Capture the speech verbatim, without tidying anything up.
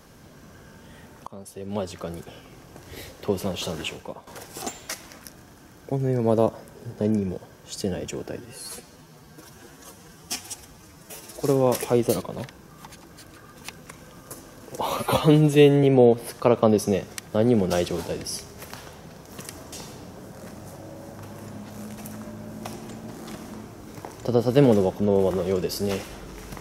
完成間近に倒産したんでしょうか。この辺はまだ何もしてない状態です。これは灰皿かな。完全にもうすっからかんですね。何もない状態です。ただ建物はこのままのようですね。